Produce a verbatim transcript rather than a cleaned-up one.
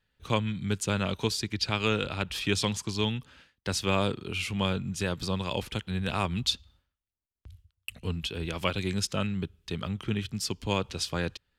gekommen mit seiner Akustikgitarre, hat vier Songs gesungen. Das war schon mal ein sehr besonderer Auftakt in den Abend. Und äh, ja, weiter ging es dann mit dem angekündigten Support. Das war ja